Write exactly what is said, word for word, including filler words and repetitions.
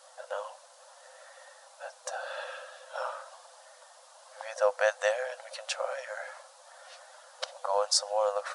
I know. But, uh, oh, maybe they'll bed there and we can try, or go in some more and look for